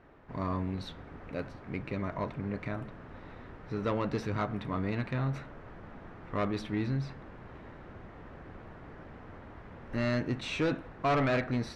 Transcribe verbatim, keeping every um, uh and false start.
Um, let me get my alternate account, because I don't want this to happen to my main account for obvious reasons. And it should automatically install